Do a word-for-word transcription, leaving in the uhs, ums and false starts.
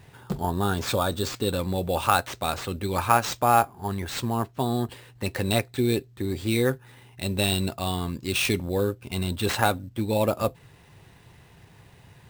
online. So I just did a mobile hotspot. So do a hotspot on your smartphone, then connect to it through here, and then um, it should work. And then just have do all the up